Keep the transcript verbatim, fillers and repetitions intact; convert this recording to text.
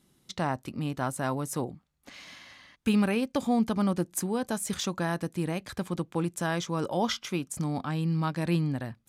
bestätigt mir das auch so. Beim Reto kommt aber noch dazu, dass sich schon der Direktor von der Polizeischule Ostschweiz noch an ihn mag erinnern.